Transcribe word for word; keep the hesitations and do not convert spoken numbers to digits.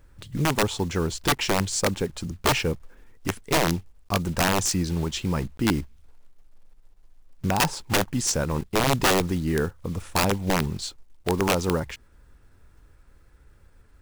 universal jurisdiction subject to the bishop, if any, of the diocese in which he might be. Mass might be said on any day of the year of the five wounds, or the resurrection.